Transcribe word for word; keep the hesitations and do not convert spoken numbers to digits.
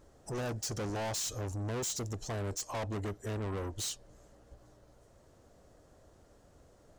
led to the loss of most of the planet's obligate anaerobes.